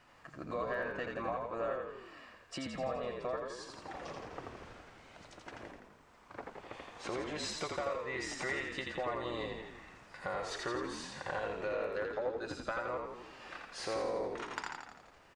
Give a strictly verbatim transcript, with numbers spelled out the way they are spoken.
go ahead and take them off with our T twenty Torx. So we just took out these three T twenty uh, screws, and uh, they're called this panel. So